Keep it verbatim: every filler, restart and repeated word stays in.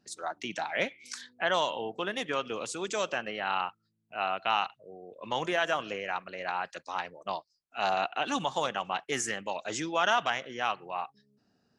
ဆိုတာသိတာတယ်အဲ့တော့ဟိုကိုလည်းနေပြောလို့အစိုးကြောတန်တရားအာကဟိုအမုန်းတရားကြောင့်လဲတာမလဲတာတပိုင်းပေါ့နော်အာအဲ့လိုမဟုတ်ရင်တော့မှ ism ပေါ့အယူဝါဒပိုင်းအရာက